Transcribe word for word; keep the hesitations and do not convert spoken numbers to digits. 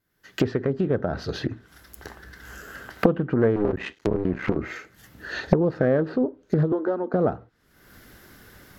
και σε κακή κατάσταση. Τότε του λέει ο Ιησούς, εγώ θα έρθω και θα τον κάνω καλά.